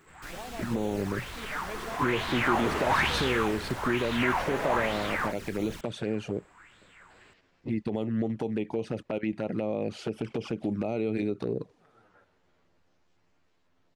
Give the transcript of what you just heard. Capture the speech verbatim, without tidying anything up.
No, hombre. Los culturistas se, se cuidan mucho para, para que no les pase eso. Y toman un montón de cosas para evitar los efectos secundarios y de todo.